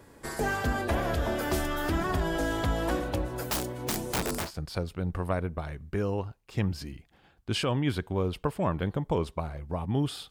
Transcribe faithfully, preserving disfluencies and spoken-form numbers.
Assistance has been provided by Bill Kimsey. The show music was performed and composed by Rob Moose,